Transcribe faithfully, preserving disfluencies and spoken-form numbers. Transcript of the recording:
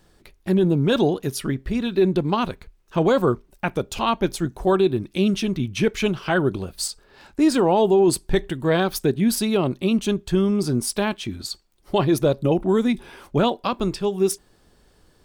and in the middle it's repeated in Demotic. However, at the top it's recorded in ancient Egyptian hieroglyphs. These are all those pictographs that you see on ancient tombs and statues. Why is that noteworthy? Well, up until this